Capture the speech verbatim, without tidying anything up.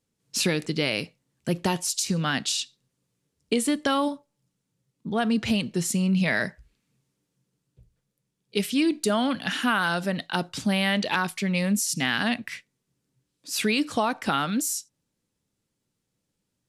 throughout the day. Like, that's too much. Is it though? Let me paint the scene here. If you don't have an, a planned afternoon snack, three o'clock comes,